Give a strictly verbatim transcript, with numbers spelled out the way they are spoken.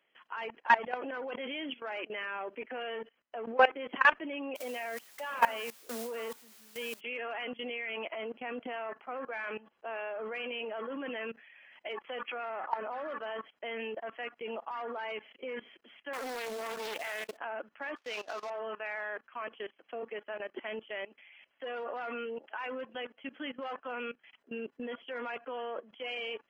I, I don't know what it is right now, because what is happening in our sky with the geoengineering and chemtrail programs uh, raining aluminum, et cetera, on all of us and affecting all life is certainly worthy and uh, pressing of all of our conscious focus and attention. So um, I would like to please welcome Mister Michael J.